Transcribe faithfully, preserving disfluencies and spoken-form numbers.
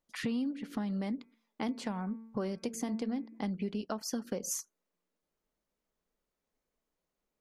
Dream, refinement and charm, poetic sentiment and beauty of surface.